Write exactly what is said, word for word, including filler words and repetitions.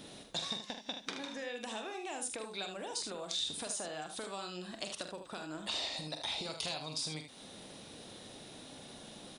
Men du, det här var en ganska oglamorös loge, får jag säga, för att vara en äkta popstjärna. Nej, jag kräver inte så mycket.